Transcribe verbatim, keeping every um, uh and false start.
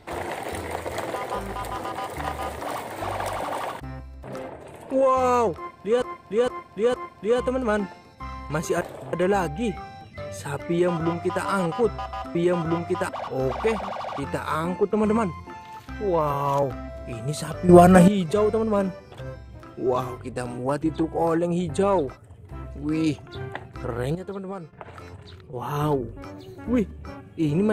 Wow, lihat, lihat, lihat, lihat teman-teman. Masih ada lagi sapi yang belum kita angkut, sapi yang belum kita. Oke, kita angkut teman-teman. Wow, ini sapi warna hijau teman-teman. Wow, kita muat di truk oleng hijau. Wih, keren ya teman-teman. Wow, wih, ini